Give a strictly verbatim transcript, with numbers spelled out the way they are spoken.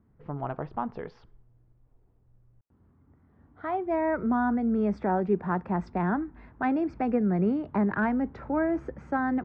from one of our sponsors. Hi there, Mom and Me Astrology Podcast fam. My name's Megan Linney, and I'm a Taurus Sun